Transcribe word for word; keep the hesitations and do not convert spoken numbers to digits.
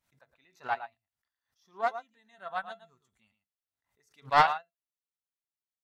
तक के लिए चलाई हैं। शुरुआती ट्रेनें रवाना भी हो चुकी हैं। इसके बाद